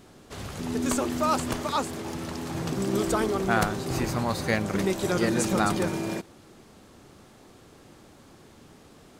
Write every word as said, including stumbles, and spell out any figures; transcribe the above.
Ah, sí, somos Henry y él es Lam.